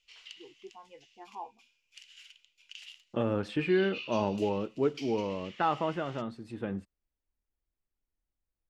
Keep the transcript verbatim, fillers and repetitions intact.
有这方面的偏好吗？呃，其实呃，我我我大方向上是计算机，